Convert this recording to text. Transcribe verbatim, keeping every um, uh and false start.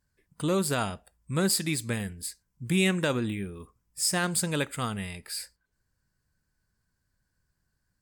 Close Up, Mercedes-Benz, B M W, Samsung Electronics.